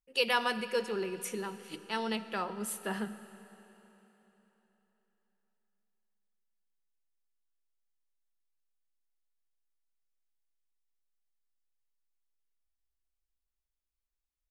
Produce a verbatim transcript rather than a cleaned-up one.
কেডা আমার দিকেও চলে গেছিলাম, এমন একটা অবস্থা।